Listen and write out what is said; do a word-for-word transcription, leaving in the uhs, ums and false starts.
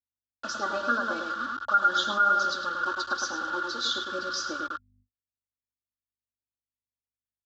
Es denega la beca quan la suma dels esmentats percentatges supera el zero.